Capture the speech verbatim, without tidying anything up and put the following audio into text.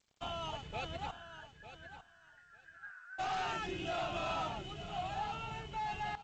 जिंदाबाद।